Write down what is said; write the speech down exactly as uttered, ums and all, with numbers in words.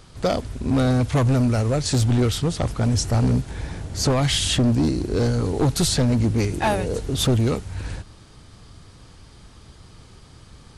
da e, problemler var. Siz biliyorsunuz Afganistan'ın savaş şimdi e, otuz sene gibi evet. e, sürüyor.